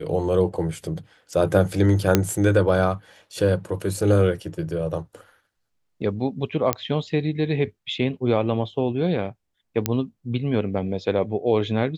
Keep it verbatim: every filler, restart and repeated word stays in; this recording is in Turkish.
Onları okumuştum. Zaten filmin kendisinde de bayağı şey profesyonel hareket ediyor adam. Ya bu bu tür aksiyon serileri hep bir şeyin uyarlaması oluyor ya. Ya bunu bilmiyorum ben mesela. Bu orijinal bir